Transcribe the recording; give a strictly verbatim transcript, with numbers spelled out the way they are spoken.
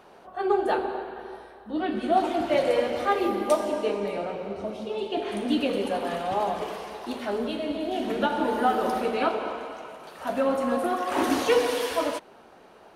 한 동작. 물을 밀어줄 때는 팔이 무겁기 때문에 여러분 더 힘있게 당기게 되잖아요. 이 당기는 힘이 물 밖으로 올라오면 어떻게 돼요? 가벼워지면서 슉 하고